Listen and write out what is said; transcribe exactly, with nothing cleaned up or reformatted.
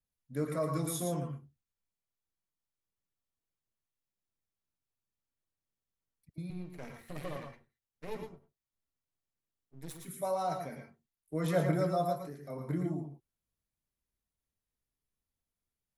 Deu aquela, deu sono. Sim, cara. Ô, deixa eu te falar, cara. Hoje abriu a nova, te- abriu